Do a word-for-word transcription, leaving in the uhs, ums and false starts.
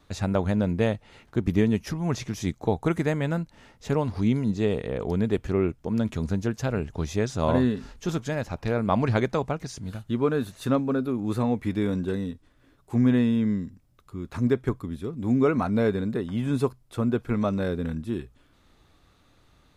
다시 한다고 했는데 그 비대위원장 출범을 시킬 수 있고 그렇게 되면은 새로운 후임 이제 원내대표를 뽑는 경선 절차를 고시해서 아니, 추석 전에 사퇴를 마무리하겠다고 밝혔습니다. 이번에 지난번에도 우상호 비대위원장이 국민의힘 그 당대표급이죠. 누군가를 만나야 되는데 이준석 전 대표를 만나야 되는지